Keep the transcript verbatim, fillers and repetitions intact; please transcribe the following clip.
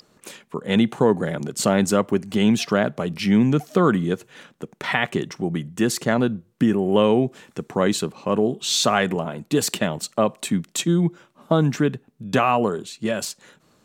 For any program that signs up with GameStrat by June the thirtieth, the package will be discounted below the price of Huddle Sideline. Discounts up to two hundred dollars. Yes,